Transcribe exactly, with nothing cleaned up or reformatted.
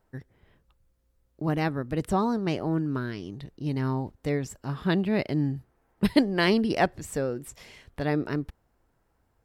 whatever, but it's all in my own mind. You know, there's one hundred ninety episodes that I'm, I'm